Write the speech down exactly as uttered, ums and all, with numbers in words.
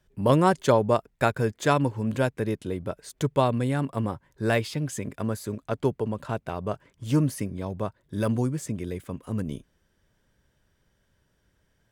ꯃꯉꯥ ꯆꯥꯎꯕ ꯀꯥꯈꯜ ꯆꯥꯝꯃ ꯍꯨꯝꯗ꯭ꯔꯥ ꯇꯔꯦꯠ ꯂꯩꯕ ꯁ꯭ꯇꯨꯄꯥ ꯃꯌꯥꯝ ꯑꯃ, ꯂꯥꯏꯁꯪꯁꯤꯡ ꯑꯃꯁꯨꯡ ꯑꯇꯣꯞꯄ ꯃꯈꯥ ꯇꯥꯕ ꯌꯨꯝꯁꯤꯡ ꯌꯥꯎꯕ ꯂꯝꯕꯣꯏꯕꯁꯤꯡꯒꯤ ꯂꯩꯐꯝ ꯑꯃꯅꯤ꯫